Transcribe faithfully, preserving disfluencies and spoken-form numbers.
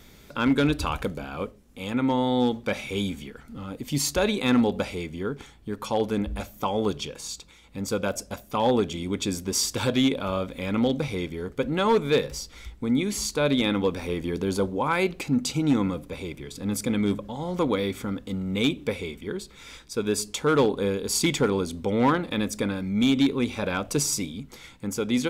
I'm going to talk about animal behavior. Uh, if you study animal behavior, you're called an ethologist. And so that's ethology, which is the study of animal behavior. But know this, when you study animal behavior, there's a wide continuum of behaviors, and it's going to move all the way from innate behaviors. So this turtle, a sea turtle is born, and it's going to immediately head out to sea. And so these are